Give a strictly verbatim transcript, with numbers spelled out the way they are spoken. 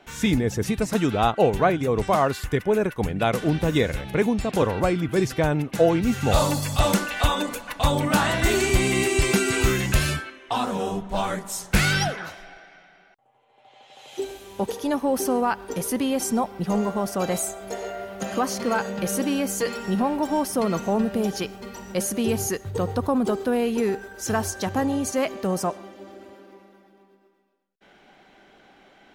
Si necesitas ayuda, O'Reilly Auto Parts te puede recomendar un taller. Pregunta por O'Reilly Veriscan hoy mismo. Oh, oh, oh, O'Reilly Auto Parts。お聞きの放送は エスビーエス の日本語放送です。詳しくは エスビーエス 日本語放送のホームページ エスビーエスドットコムドットエーユー スラスジャパニーズへどうぞ。